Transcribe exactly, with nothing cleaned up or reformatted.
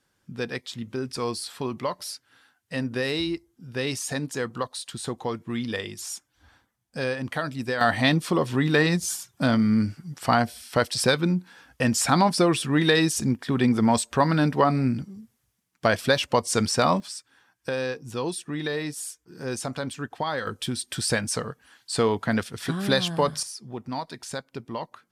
that actually build those full blocks, and they they send their blocks to so-called relays. Uh, and currently there are a handful of relays, um, five, five to seven. And some of those relays, including the most prominent one by Flashbots themselves, uh, those relays uh, sometimes require to to censor. So kind of if ah. Flashbots would not accept the block